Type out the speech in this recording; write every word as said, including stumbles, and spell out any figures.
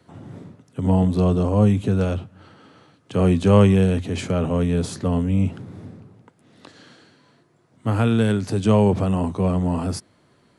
امامزاده هایی که در جای جای کشورهای اسلامی محل التجا و پناهگاه ما هست.